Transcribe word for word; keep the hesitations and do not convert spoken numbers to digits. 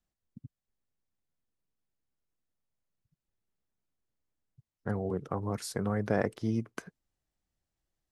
أول قمر صناعي ده أكيد